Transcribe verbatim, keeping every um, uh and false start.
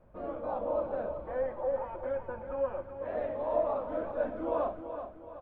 Gegen Ober für Zensur! Gegen Ober für Zensur!